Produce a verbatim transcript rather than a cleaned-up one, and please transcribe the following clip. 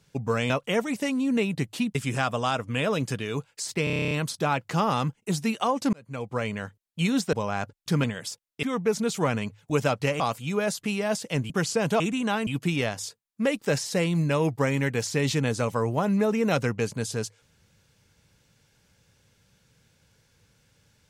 Brain everything you need to keep. If you have a lot of mailing to do, Stamps dot com is the ultimate no-brainer. Use the app to miners. If your business running with up to off U S P S and percent off eighty-nine U P S. Make the same no-brainer decision as over one million other businesses.